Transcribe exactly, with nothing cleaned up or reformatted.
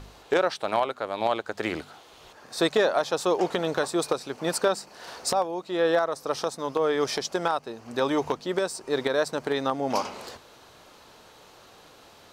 ir aštuoniolika, vienuolika, trylika. Sveiki, aš esu ūkininkas Justas Lipnickas. Savo ūkyje Jaros trąšas naudoju jau šešti metai dėl jų kokybės ir geresnio prieinamumo.